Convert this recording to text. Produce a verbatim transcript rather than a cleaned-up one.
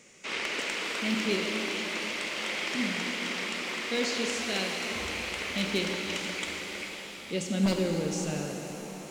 Thank you. First, just, uh, thank you. Yes, my mother was uh,